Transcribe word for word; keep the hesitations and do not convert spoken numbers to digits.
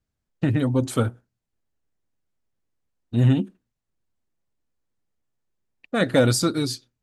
Eu boto fé. Uhum. É, cara,